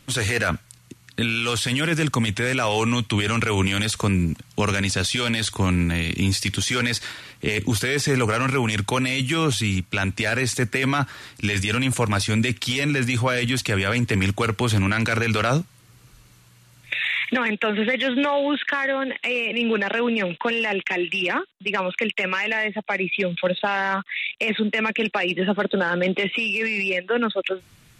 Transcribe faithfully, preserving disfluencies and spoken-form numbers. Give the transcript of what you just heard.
Consejera, los señores del Comité de la ONU tuvieron reuniones con organizaciones, con eh, instituciones. Eh, ¿Ustedes se lograron reunir con ellos y plantear este tema? ¿Les dieron información de quién les dijo a ellos que había veinte mil cuerpos en un hangar del Dorado? No, entonces ellos no buscaron eh, ninguna reunión con la alcaldía. Digamos que el tema de la desaparición forzada es un tema que el país desafortunadamente sigue viviendo. Nosotros